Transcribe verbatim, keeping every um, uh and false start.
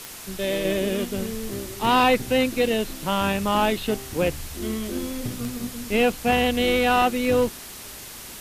I think it is time I should quit. If any of you